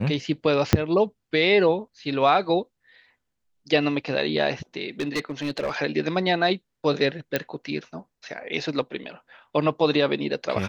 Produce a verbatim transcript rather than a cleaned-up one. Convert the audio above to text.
¿Mm? que sí puedo hacerlo, pero si lo hago, ya no me quedaría, este, vendría con sueño a trabajar el día de mañana y poder repercutir, ¿no? O sea, eso es lo primero. O no podría venir a Ok. trabajar.